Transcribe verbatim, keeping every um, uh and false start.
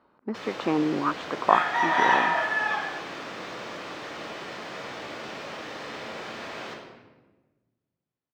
Mister Channing watched the clock eagerly.